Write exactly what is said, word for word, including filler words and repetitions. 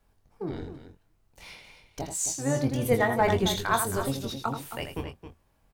Hm. Das würde diese langweilige Straße so richtig aufwecken.